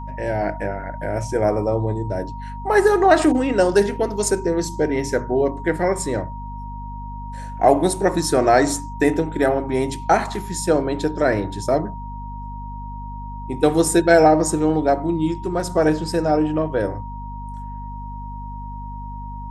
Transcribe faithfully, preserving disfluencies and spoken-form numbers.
É a, é a, é a cilada da humanidade. Mas eu não acho ruim, não, desde quando você tem uma experiência boa, porque fala assim, ó. Alguns profissionais tentam criar um ambiente artificialmente atraente, sabe? Então você vai lá, você vê um lugar bonito, mas parece um cenário de novela.